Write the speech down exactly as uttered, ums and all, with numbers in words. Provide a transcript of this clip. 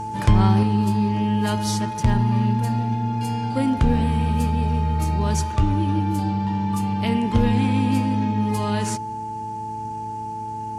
Kind of September, when grass was green and grain was